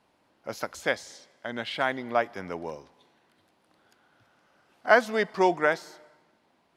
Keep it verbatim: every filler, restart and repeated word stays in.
a success, and a shining light in the world. As we progress,